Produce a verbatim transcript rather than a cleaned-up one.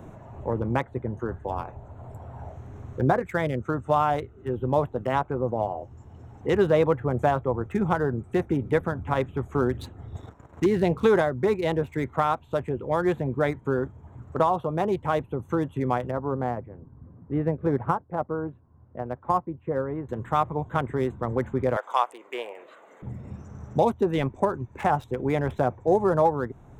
or the Mexican fruit fly. The Mediterranean fruit fly is the most adaptive of all. It is able to infest over two hundred fifty different types of fruits. These include our big industry crops such as oranges and grapefruit, but also many types of fruits you might never imagine. These include hot peppers and the coffee cherries and tropical countries from which we get our coffee beans. Most of the important pests that we intercept over and over again